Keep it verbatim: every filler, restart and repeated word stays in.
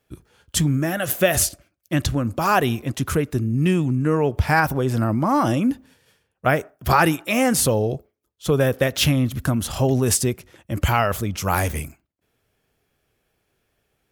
to manifest and to embody and to create the new neural pathways in our mind, right? Body and soul, so that that change becomes holistic and powerfully driving.